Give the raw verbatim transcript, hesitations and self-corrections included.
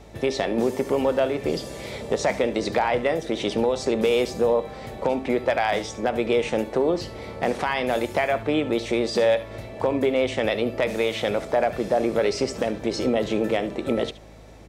and multiple modalities. The second is guidance, which is mostly based on computerized navigation tools. And finally, therapy, which is a combination and integration of therapy delivery systems with imaging and imaging.